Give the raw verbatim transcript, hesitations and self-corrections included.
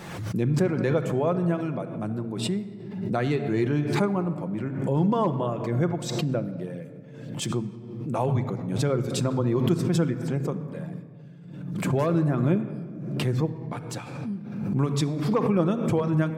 냄새를 내가 좋아하는 향을 마, 맡는 것이 나의 뇌를 사용하는 범위를 어마어마하게 회복시킨다는 게 지금 나오고 있거든요. 제가 그래서 지난번에 요트 스페셜리스트를 했었는데 좋아하는 향을 계속 맡자. 물론 지금 후각 훈련은 좋아하는 향